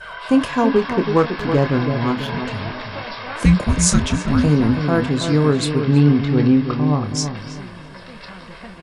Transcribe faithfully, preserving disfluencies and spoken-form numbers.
Think how we could work together in Washington. Think what such a plain and heart as yours would mean to a new cause.